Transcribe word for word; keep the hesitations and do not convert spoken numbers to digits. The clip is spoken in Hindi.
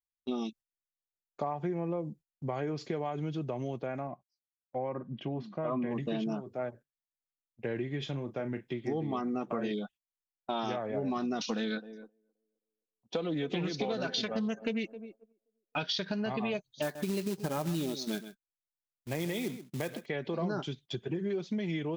हाँ। काफी मतलब भाई उसकी आवाज में जो दम होता है ना, और जो उसका दम होता है डेडिकेशन ना, होता है, डेडिकेशन होता है मिट्टी के वो लिए मानना भाई। पड़ेगा। हाँ, या या वो या मानना पड़ेगा। चलो ये तो लेकिन हुई उसके बाद बॉर्डर की अक्षय बात। खन्ना का भी अक्षय खन्ना हाँ की भी हाँ। एक्टिंग लेकिन खराब नहीं है उसमें। नहीं नहीं, मैं तो कह तो है रहा हूँ ना। जि, जितने भी उसमें हीरो